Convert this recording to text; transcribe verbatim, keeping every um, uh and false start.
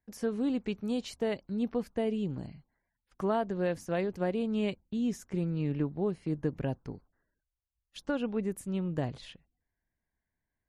вылепить нечто неповторимое, вкладывая в свое творение искреннюю любовь и доброту. Что же будет с ним дальше?